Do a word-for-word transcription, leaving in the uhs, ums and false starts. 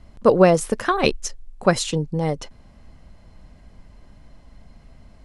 "But where's the kite?" questioned Ned.